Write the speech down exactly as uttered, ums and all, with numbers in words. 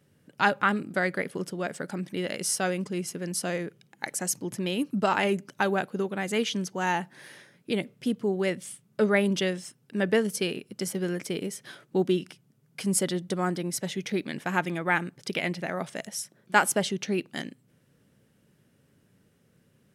I, I'm very grateful to work for a company that is so inclusive and so accessible to me. But I, I work with organisations where, you know, people with a range of mobility disabilities will be considered demanding special treatment for having a ramp to get into their office. That special treatment